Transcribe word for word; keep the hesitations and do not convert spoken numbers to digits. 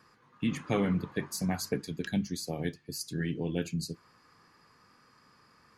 Each poem depicts some aspect of the countryside, history, or legends of